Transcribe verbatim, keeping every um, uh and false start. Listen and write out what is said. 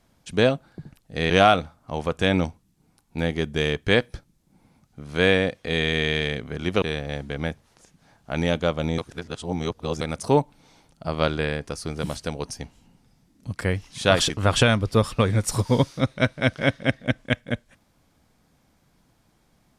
משבר. ריאל, אהובתנו, נגד פפ, וליבר, באמת, אני אגב, אני לא כדי לשרום מיופ גרוז ינצחו, אבל תעשו עם זה מה שאתם רוצים. אוקיי. ועכשיו הם בטוח לא ינצחו.